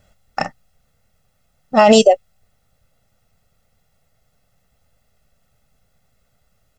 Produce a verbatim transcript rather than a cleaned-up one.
عنيدة.